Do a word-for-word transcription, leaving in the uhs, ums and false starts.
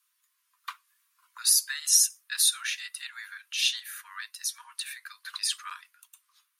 The space associated with a G for it is more difficult to describe.